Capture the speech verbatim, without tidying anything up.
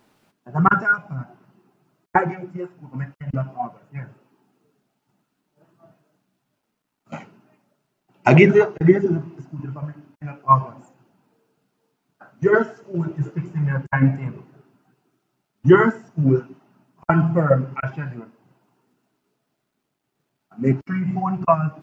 As a matter of fact, I didn't take school from the end of August, yes. I get to I get to the school from the end of August. Your school is fixing their timetable. Your school confirmed a schedule. I make three phone calls